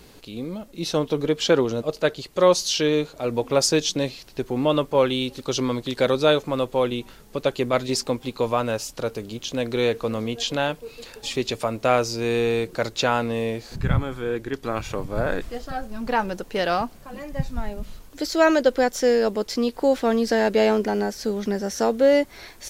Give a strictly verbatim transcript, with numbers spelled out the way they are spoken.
I są to gry przeróżne, od takich prostszych albo klasycznych typu Monopoly, tylko że mamy kilka rodzajów Monopoly, po takie bardziej skomplikowane, strategiczne gry, ekonomiczne, w świecie fantasy, karcianych. Gramy w gry planszowe. Pierwszy raz z nią gramy dopiero. Kalendarz Majów. Wysyłamy do pracy robotników, oni zarabiają dla nas różne zasoby,